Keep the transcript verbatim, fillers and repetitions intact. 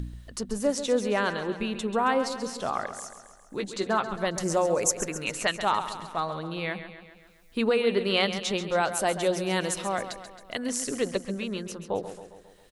To possess Josiana would be to rise to the stars, which did not prevent his always putting the ascent off to the following year. He waited in the antechamber outside Josiana's heart, and this suited the convenience of both.